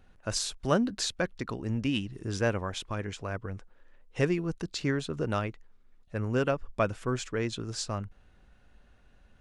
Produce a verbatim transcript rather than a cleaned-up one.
A splendid spectacle indeed is that of our spider's labyrinth, heavy with the tears of the night, and lit up by the first rays of the sun.